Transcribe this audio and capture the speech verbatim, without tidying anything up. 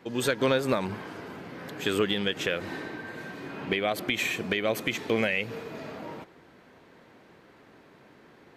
Autobus jako neznám. šest hodin večer. Býval spíš, býval spíš plnej.